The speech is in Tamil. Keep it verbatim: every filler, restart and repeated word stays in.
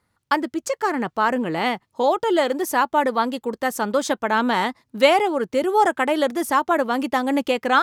அந்த பிச்சைக்காரன பாருங்களேன், ஹோட்டல்ல இருந்து சாப்பாடு வாங்கி குடுத்தா சந்தோஷப்படாம, வேற ஒரு தெருவோர கடையில இருந்து சாப்பாடு வாங்கி தாங்கன்னு கேக்குறான்.